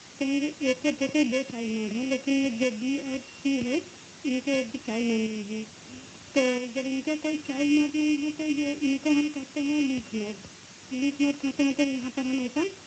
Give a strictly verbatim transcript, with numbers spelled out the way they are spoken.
तो मुझे एक और जगह दो फाइल मोड है, लेकिन ये जब भी और सी है इनके दिखाई नहीं देगी। तो जब इनका कोई फाइल मोड नहीं है तो ये इनको हम कहते हैं लीफ मोड। लीफ मोड कहते हैं तो यहाँ पर हम ऐसा